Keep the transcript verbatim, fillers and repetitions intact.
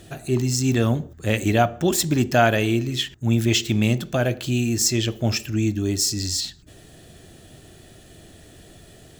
eles irão, é, irá possibilitar a eles um investimento para que seja construído esses